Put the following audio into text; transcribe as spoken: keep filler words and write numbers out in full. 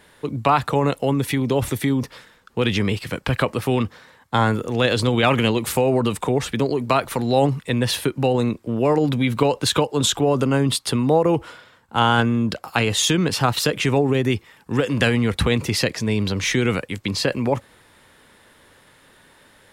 look back on it, on the field, off the field. What did you make of it? Pick up the phone and let us know. We are going to look forward, of course. We don't look back for long in this footballing world. We've got the Scotland squad announced tomorrow, and I assume it's half six. You've already written down your twenty-six names, I'm sure of it. You've been sitting work